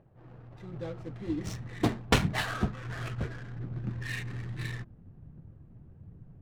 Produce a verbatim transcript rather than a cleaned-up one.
Two ducks apiece.